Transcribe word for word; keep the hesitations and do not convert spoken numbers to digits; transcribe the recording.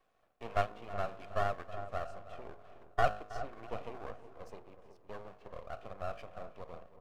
in nineteen ninety-five or two thousand two, I could see Rita Hayworth as a Beatles billionaire. I can imagine her getting